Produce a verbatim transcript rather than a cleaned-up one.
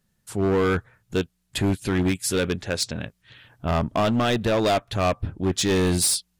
for the two, three weeks that I've been testing it. Um, on my Dell laptop, which is